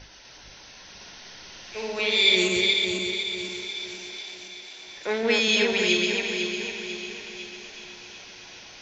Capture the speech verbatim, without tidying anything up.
Oui. Oui, oui, oui, oui.